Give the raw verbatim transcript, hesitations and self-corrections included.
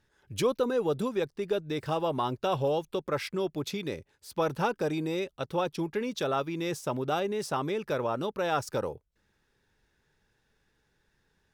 જો તમે વધુ વ્યક્તિગત દેખાવા માંગતા હોવ તો પ્રશ્નો પૂછીને, સ્પર્ધા કરીને અથવા ચૂંટણી ચલાવીને સમુદાયને સામેલ કરવાનો પ્રયાસ કરો.